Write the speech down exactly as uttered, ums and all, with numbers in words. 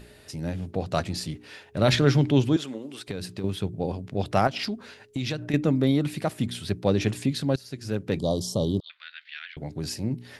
assim, né? O portátil em si. Ela acho que ela juntou os dois mundos, que é você ter o seu portátil e já ter também ele ficar fixo. Você pode deixar ele fixo, mas se você quiser pegar e sair, alguma coisa assim,